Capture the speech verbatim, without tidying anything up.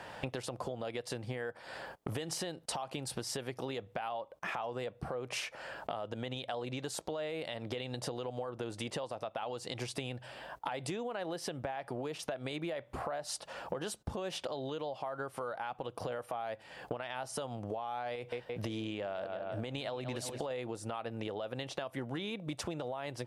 I think there's some cool nuggets in here. Vincent talking specifically about how they approach uh, the mini L E D display and getting into a little more of those details. I thought that was interesting. I do, when I listen back, wish that maybe I pressed or just pushed a little harder for Apple to clarify when I asked them why the uh, mini L E D display was not in the eleven inch. Now, if you read between the lines and